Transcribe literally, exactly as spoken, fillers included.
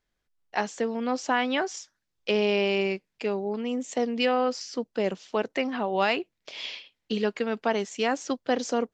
Hace unos años eh, que hubo un incendio súper fuerte en Hawái y lo que me parecía súper sorprendente